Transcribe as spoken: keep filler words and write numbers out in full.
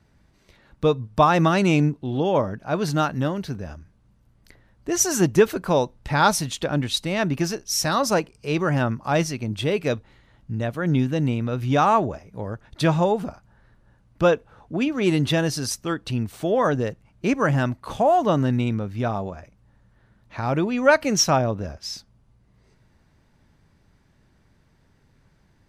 But by my name, Lord, I was not known to them. This is a difficult passage to understand because it sounds like Abraham, Isaac, and Jacob never knew the name of Yahweh or Jehovah. But we read in Genesis thirteen four that Abraham called on the name of Yahweh. How do we reconcile this?